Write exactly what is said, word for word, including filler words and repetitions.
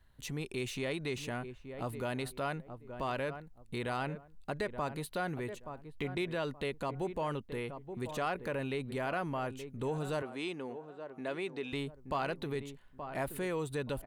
ਪੱਛਮੀ ਏਸ਼ੀਆਈ ਦੇਸ਼ਾਂ ਅਫ਼ਗ਼ਾਨਿਸਤਾਨ, ਭਾਰਤ, ਈਰਾਨ ਅਤੇ ਪਾਕਿਸਤਾਨ ਵਿੱਚ ਟਿੱਡੀ ਦਲ ਤੇ ਕਾਬੂ ਪਾਉਣ ਉੱਤੇ ਵਿਚਾਰ ਕਰਨ ਲਈ ਗਿਆਰਾਂ ਮਾਰਚ ਦੋ ਹਜ਼ਾਰ ਵੀਹ ਨੂੰ ਨਵੀਂ ਦਿੱਲੀ, ਭਾਰਤ ਵਿੱਚ ਐੱਫ ਏ ਓਜ਼ ਦੇ ਦਫ਼ਤਰ